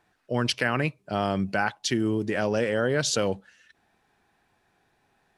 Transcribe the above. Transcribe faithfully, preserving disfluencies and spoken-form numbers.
Orange County um, back to the L A area. So